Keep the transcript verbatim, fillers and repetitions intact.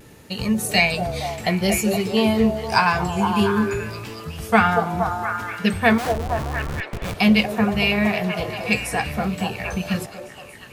and say, and this is again um, reading from the primer, end it from there, and then it picks up from here, because